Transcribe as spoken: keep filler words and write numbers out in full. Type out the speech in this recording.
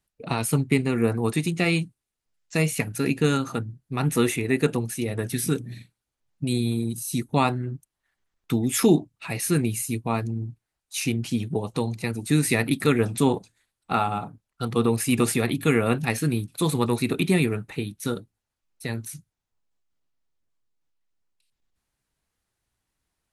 啊身边的人，我最近在在想着一个很蛮哲学的一个东西来的，就是你喜欢独处还是你喜欢群体活动这样子，就是喜欢一个人做啊、很多东西都喜欢一个人，还是你做什么东西都一定要有人陪着这样子。